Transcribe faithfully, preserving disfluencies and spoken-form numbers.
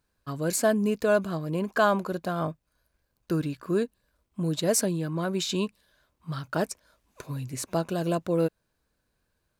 ह्या वर्सां नितळ भावनेन काम करतां हांव, तरीकय म्हज्या संयमाविशीं म्हाकाच भंय दिसपाक लागला पळय.